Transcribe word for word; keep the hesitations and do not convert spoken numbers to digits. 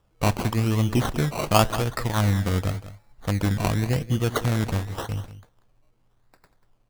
Dazu gehören dichte, schwarze Korallenwälder, von denen einige überquellbar sind.